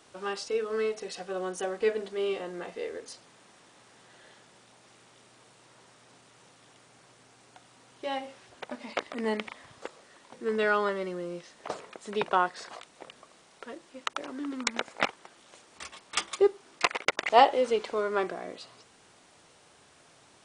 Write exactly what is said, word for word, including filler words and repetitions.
of my stablemates, except for the ones that were given to me and my favorites. Yay! Okay, and then, and then they're all my mini-minis. It's a deep box. But yeah, they're all my mini-minis. Yep. That is a tour of my Breyers.